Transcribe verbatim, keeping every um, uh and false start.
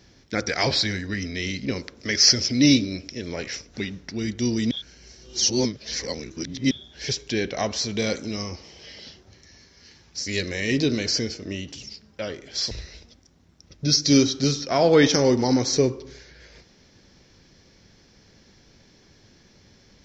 Not that obviously you really need, you know, it makes sense needing in life. We we do we need swim. Just the opposite of that, you know. So yeah, man, it just makes sense for me. Like, so, this, this, this. I always try to remind myself.